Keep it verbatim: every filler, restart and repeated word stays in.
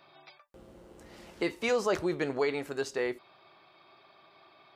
It feels like we've been waiting for this day